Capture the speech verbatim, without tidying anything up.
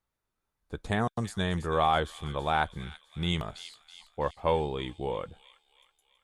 The town's name derives from the Latin "nemus", or "holy wood".